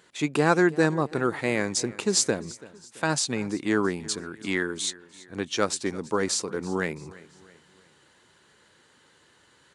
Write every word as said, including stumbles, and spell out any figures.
She gathered them up in her hands and kissed them, fastening the earrings in her ears and adjusting the bracelet and ring.